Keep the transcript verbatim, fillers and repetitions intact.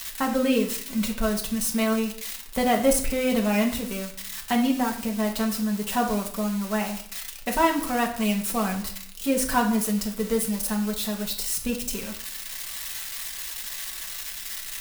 "I believe," interposed Miss Maylie, "that at this period of our interview I need not give that gentleman the trouble of going away. If I am correctly informed, he is cognizant of the business on which I wish to speak to you."